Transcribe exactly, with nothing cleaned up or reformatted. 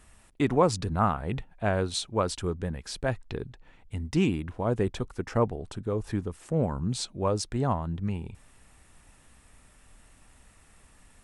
It was denied, as was to have been expected. Indeed, why they took the trouble to go through the forms was beyond me.